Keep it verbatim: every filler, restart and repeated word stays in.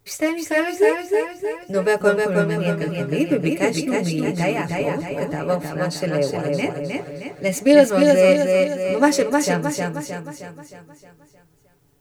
שתיים, שתיים, שתיים, שתיים, נובע קודם כל ממניע כלכלי, וביקשנו מאיתי האחות, כתב האופנה של וואנט, להסביר לנו על זה ממש בקצרה.